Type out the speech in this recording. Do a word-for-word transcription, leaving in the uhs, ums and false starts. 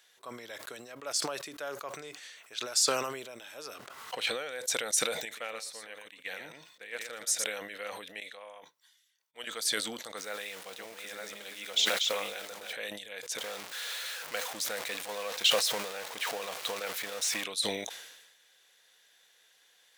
amire könnyebb lesz majd hitelt kapni, és lesz olyan, amire nehezebb? Hogyha nagyon egyszerűen szeretnék válaszolni, akkor igen, de értelemszerűen, mivel hogy még a mondjuk azt, hogy az útnak az elején vagyunk, jelezőleg igazságtalan lenne, hogyha ennyire egyszerűen meghúznánk egy vonalat, és azt mondanánk, hogy holnaptól nem finanszírozunk